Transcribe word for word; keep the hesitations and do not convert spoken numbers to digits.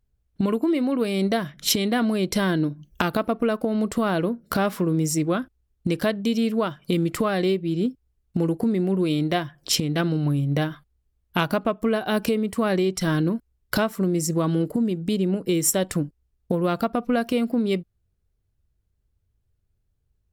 Mu lukumi mu lwenda kyenda mu etaano akapapula k'omutwalo kaafulumizibwa ne kaddirirwa emitwalo ebiri mu lukumi mu lwenda kyenda mu mwenda. Akapapula ak'emitwalo etaano kaafulumizibwa mu nkumi bbiri mu esatu olwo akapapula k'enkumi